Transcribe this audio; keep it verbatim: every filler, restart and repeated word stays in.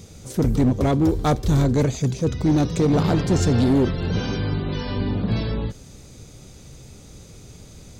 فردي مقربو أبتها جر حد حد كينات كي لعلت سجيو